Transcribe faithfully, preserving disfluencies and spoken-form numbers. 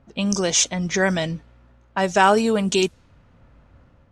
English and German. I value engaging